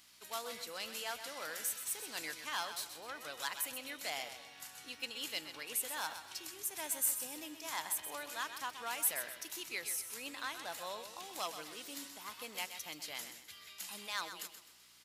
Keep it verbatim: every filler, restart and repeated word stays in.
while enjoying the outdoors, sitting on your couch, or relaxing in your bed. You can even raise it up to use it as a standing desk or laptop riser to keep your screen eye level, all while relieving back and neck tension. And now we